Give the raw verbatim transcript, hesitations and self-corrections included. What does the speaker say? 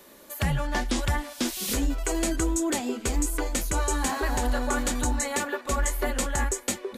Style natural, rica, dura y bien sensual. Me gusta cuando tú me hablas por el celular.